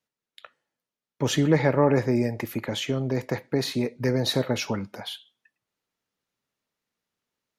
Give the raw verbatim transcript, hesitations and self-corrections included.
Posibles errores de identificación de esta especie deben ser resueltas.